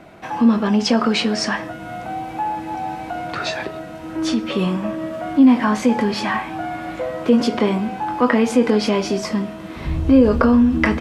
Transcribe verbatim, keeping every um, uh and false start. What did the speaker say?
我嘛帮你照顾小雪。多谢你。志平，你来甲我说多谢。顶一遍我甲你说多谢的时阵，你就讲家己。